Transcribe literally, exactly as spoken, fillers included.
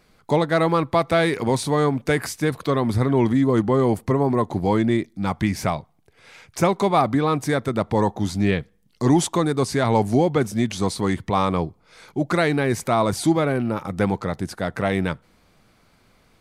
Kolega Roman Pataj vo svojom texte, v ktorom zhrnul vývoj bojov v prvom roku vojny, napísal: Celková bilancia teda po roku znie: Rusko nedosiahlo vôbec nič zo svojich plánov. Ukrajina je stále suverénna a demokratická krajina.